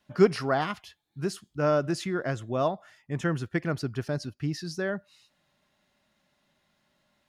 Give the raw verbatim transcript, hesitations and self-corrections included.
good draft this uh, this year as well in terms of picking up some defensive pieces there.